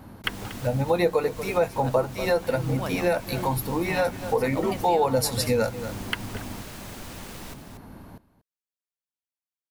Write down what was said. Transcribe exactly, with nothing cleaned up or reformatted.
La memoria colectiva es compartida, transmitida y construida por el grupo o la sociedad.